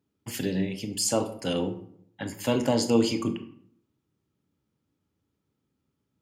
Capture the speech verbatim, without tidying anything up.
Confident in himself though, and felt as though he could